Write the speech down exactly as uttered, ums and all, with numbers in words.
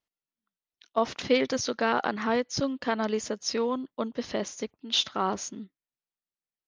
Oft fehlt es sogar an Heizung, Kanalisation und befestigten Straßen.